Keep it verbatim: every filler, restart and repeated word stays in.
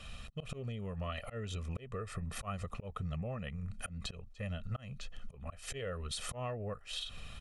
Not only were my hours of labour from five o'clock in the morning until ten at night, but my fare was far worse.